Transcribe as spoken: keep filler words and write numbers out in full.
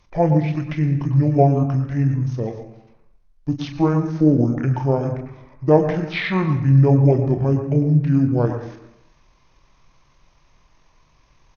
upon which the king could no longer contain himself, but sprang forward and cried, "Thou canst surely be no one but my own dear wife."